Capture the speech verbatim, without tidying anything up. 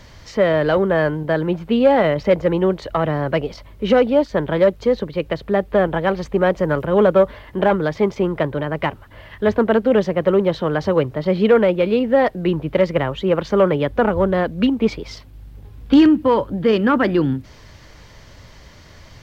La una del migdia, setze minuts, hora Beguers. Joies, en rellotges, objectes plata, en regals estimats en el regulador, Rambla cent cinc, cantonada Carme. Les temperatures a Catalunya són les següents. A Girona i a Lleida, vint-i-tres graus, i a Barcelona i a Tarragona, vint-i-sis. Tiempo de Nova Llum.